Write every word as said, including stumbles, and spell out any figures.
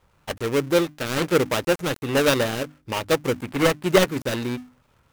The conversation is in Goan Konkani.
हाचे बद्दल कांय करपाचेंच नाशिल्लें जाल्यार म्हाका प्रतिक्रिया कित्याक विचारली?